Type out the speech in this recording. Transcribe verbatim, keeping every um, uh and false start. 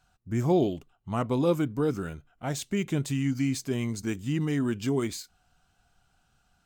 Behold, my beloved brethren, I speak unto you these things that ye may rejoice.